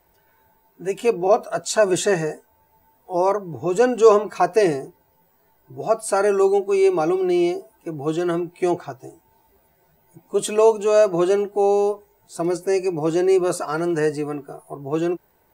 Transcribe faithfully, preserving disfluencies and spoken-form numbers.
देखिए, बहुत अच्छा विषय है। और भोजन जो हम खाते हैं, बहुत सारे लोगों को ये मालूम नहीं है कि भोजन हम क्यों खाते हैं। कुछ लोग जो है भोजन को समझते हैं कि भोजन ही बस आनंद है जीवन का, और भोजन